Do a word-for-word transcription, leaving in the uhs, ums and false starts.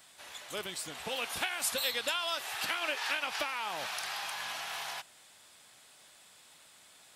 Livingston, bullet pass to Iguodala, count it, and a foul.